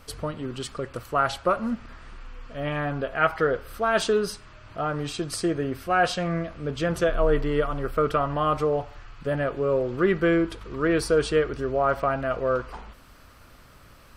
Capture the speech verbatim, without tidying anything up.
this point you would just click the flash button, and after it flashes, um, you should see the flashing magenta L E D on your Photon module. Then it will reboot, reassociate with your Wi-Fi network,